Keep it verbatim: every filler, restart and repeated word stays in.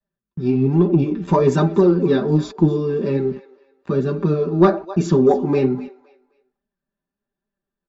You know, you, for example, yeah, old school, and for example, what is a Walkman?